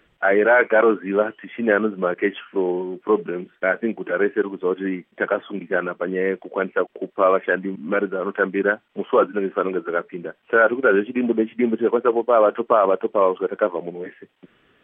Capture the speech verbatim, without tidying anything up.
aira garo ziva tishini anozima cash flow problems asi nguta rese rikuziva kuti takasungikana panyaya yekukwanisa kupa vashandi mari dzavanotambira musi wadzinenge dzifanonge dzakapinda saka tiri kuti hazvo chidimbu nechidimbu tikakwanisa kupa ava topa ava topa ava kusvika takavha munhu wese.